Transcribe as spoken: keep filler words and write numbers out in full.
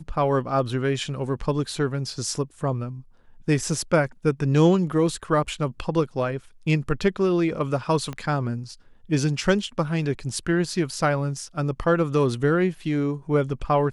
power of observation over public servants has slipped from them. They suspect that the known gross corruption of public life, and particularly of the House of Commons, is entrenched behind a conspiracy of silence on the part of those very few who have the power